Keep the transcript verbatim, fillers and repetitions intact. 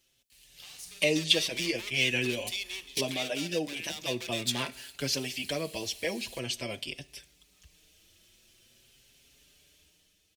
Ell ja sabia què era allò, la maleïda humitat del palmar que se li ficava pels peus quan estava quiet.